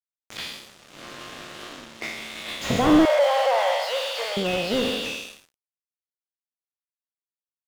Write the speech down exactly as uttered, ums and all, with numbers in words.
Самая дорогая, есть у меня, есть.